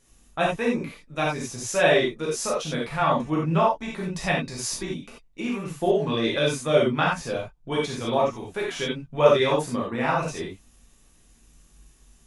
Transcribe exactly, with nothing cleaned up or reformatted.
I think, that is to say, that such an account would not be content to speak, even formally, as though matter, which is a logical fiction, were the ultimate reality.